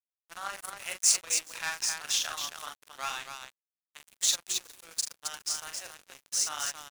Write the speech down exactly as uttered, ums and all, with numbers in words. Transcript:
Nine heads sway past, I shall not ride, and you shall be the first of mine, I ever make the sign.